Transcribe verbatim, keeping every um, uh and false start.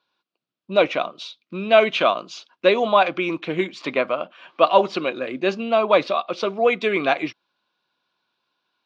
No chance. No chance. They all might have been in cahoots together, but ultimately, there's no way. So, so Roy doing that is